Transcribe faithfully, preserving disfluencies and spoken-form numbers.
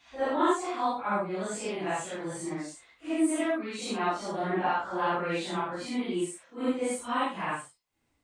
that wants to help our real estate investor listeners, consider reaching out to learn about collaboration opportunities with this podcast.